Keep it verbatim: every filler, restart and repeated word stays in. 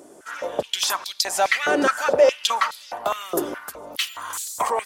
tushapoteza bwana kwa beto uh.